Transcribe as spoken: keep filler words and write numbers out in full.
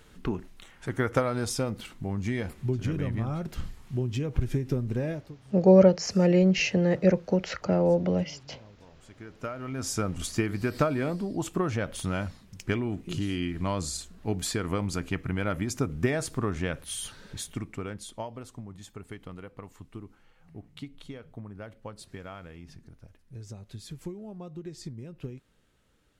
Tudo. Secretário Alessandro, bom dia. Bom dia, Leonardo. Bom dia, prefeito André. Город Смоленщина, Иркутская область. O secretário Alessandro esteve detalhando os projetos, né? Pelo que nós observamos aqui à primeira vista, dez projetos estruturantes, obras, como disse o prefeito André, para o futuro. O que, que a comunidade pode esperar aí, secretário? Exato. Esse foi um amadurecimento aí.